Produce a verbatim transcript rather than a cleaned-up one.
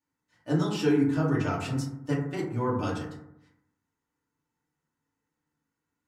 And they'll show you coverage options that fit your budget.